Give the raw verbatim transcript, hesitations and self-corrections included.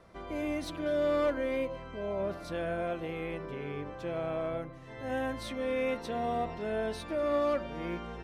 His glory was telling deep down, and sweet up the story